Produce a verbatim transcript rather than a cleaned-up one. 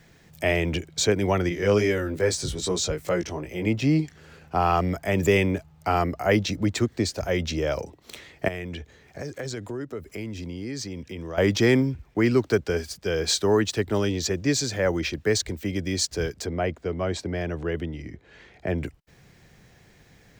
And certainly one of the earlier investors was also Photon Energy. Um, and then um, A G, we took this to A G L. And as, as a group of engineers in, in RayGen, we looked at the, the storage technology and said, this is how we should best configure this to, to make the most amount of revenue. And